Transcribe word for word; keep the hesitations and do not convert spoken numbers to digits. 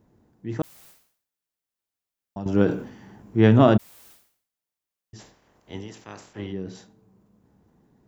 because moderate, we have not in these past three years.